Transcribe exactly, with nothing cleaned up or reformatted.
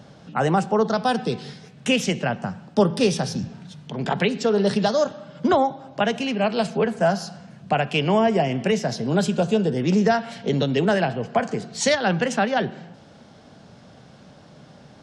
Además, por otra parte, ¿qué se trata? ¿Por qué es así? ¿Por un capricho del legislador? No, para equilibrar las fuerzas, para que no haya empresas en una situación de debilidad en donde una de las dos partes, sea la empresarial,